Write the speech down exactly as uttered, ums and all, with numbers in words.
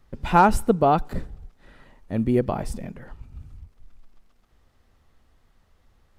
to pass the buck and be a bystander.